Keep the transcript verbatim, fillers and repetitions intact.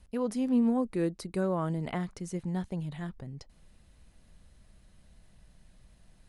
It will do me more good to go on and act as if nothing had happened.